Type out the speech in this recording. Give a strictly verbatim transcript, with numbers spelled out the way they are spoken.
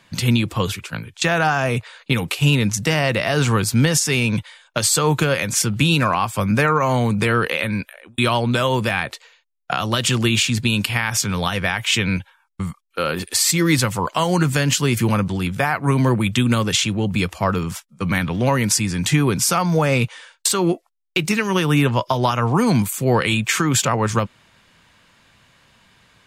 continue post Return of the Jedi. You know, Kanan's dead, Ezra's missing, Ahsoka and Sabine are off on their own. They're, and we all know that uh, allegedly she's being cast in a live action uh, series of her own eventually, if you want to believe that rumor. We do know that she will be a part of The Mandalorian season two in some way. So it didn't really leave a lot of room for a true Star Wars rep.